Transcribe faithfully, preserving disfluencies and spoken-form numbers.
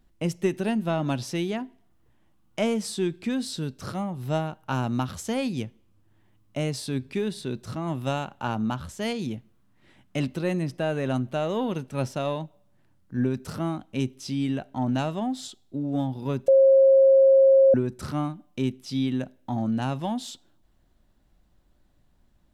Este tren va a Marsella? Est-ce que ce train va à Marseille? Est-ce que ce train va à Marseille? El tren está adelantado o retrasado? Le train est-il en avance ou en retard? Le train est-il en avance